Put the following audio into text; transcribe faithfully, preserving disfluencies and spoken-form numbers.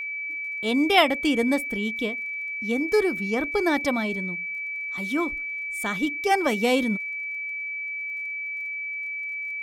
എന്റെ അടുത്ത് ഇരുന്ന സ്ത്രീക്ക് എന്തൊരു വിയർപ്പ് നാറ്റമായിരുന്നു. അയ്യോ, സഹിക്കാൻ വയ്യായിരുന്നു.